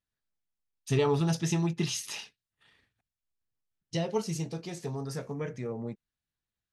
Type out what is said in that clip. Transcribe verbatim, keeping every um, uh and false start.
Seríamos una especie muy triste. Ya de por sí siento que este mundo se ha convertido muy